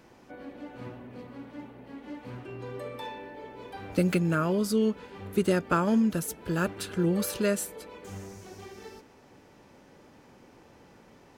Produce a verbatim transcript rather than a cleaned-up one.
Denn genauso wie der Baum das Blatt loslässt,